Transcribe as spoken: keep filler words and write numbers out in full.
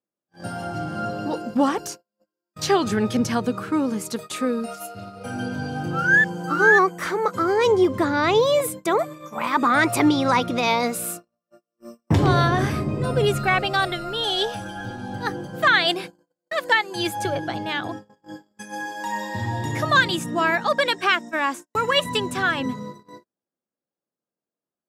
W- what? Children can tell the cruelest of truths. Oh, come on, you guys. Don't grab onto me like this. Aw, uh, nobody's grabbing onto me. Uh, fine. I've gotten used to it by now. Come on, Histoire, open a path for us. We're wasting time.